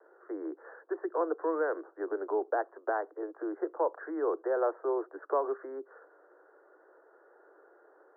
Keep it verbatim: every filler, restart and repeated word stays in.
See, this week on the program, we are going to go back to back into hip hop trio De La Soul's discography.